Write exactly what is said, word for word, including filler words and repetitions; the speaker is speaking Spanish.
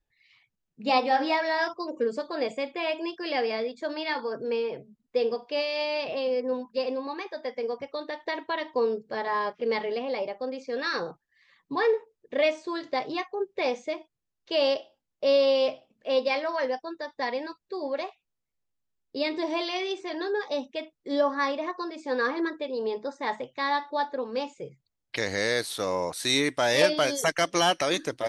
Ya yo había hablado con- incluso con ese técnico y le había dicho, mira, vo- me tengo que, eh, en un, en un momento te tengo que contactar para, con, para que me arregles el aire acondicionado. Bueno, resulta y acontece que eh, ella lo vuelve a contactar en octubre y entonces él le dice, no, no, es que los aires acondicionados, el mantenimiento se hace cada cuatro meses. ¿Qué es eso? Sí, para él, para él El, saca plata, ¿viste?